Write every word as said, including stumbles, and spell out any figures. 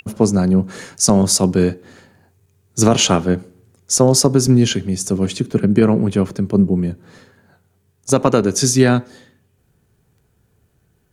W Poznaniu są osoby z Warszawy, są osoby z mniejszych miejscowości, które biorą udział w tym podboomie. Zapada decyzja,